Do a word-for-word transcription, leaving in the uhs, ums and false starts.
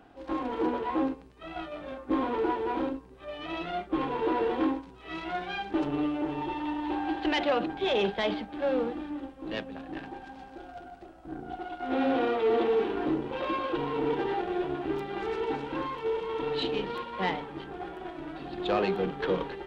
It's a matter of taste, I suppose. Never like that. She's fat. She's a jolly good cook.